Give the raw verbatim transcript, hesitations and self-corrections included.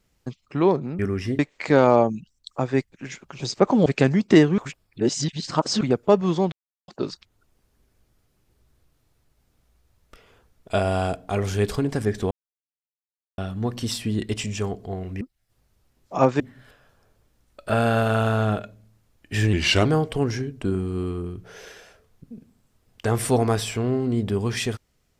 Un clone Biologie. avec, euh, avec je, je sais pas comment, avec un utérus, la civilisation, il n'y a pas besoin de porteuse. Euh, alors, je vais être honnête avec toi. Euh, moi qui suis étudiant en bio, Avec, euh, je n'ai jamais entendu de d'informations ni de recherche